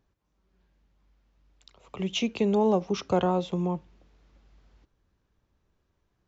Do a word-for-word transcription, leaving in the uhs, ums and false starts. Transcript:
включи кино ловушка разума